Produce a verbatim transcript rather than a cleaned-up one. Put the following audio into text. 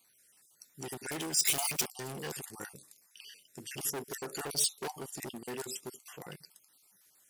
The invaders climbed along everywhere. The beautiful bear girls spoke of the invaders with pride.